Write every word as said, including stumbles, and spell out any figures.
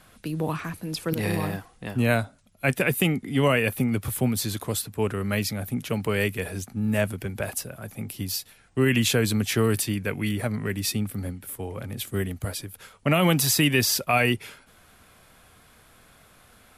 be what happens for a little yeah, while. Yeah, yeah. yeah. I, th- I think you're right. I think the performances across the board are amazing. I think John Boyega has never been better. I think he's really shows a maturity that we haven't really seen from him before, and it's really impressive. When I went to see this, I